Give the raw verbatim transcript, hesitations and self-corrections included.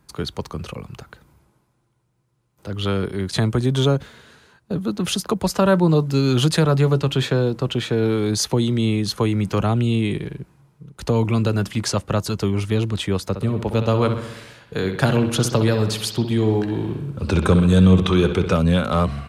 Wszystko jest pod kontrolą, tak. Także chciałem powiedzieć, że to wszystko po staremu. No, życie radiowe toczy się, toczy się swoimi, swoimi torami. Kto ogląda Netflixa w pracy, to już wiesz, bo ci ostatnio opowiadałem. Karol przestał jadać w studiu. Tylko mnie nurtuje pytanie, a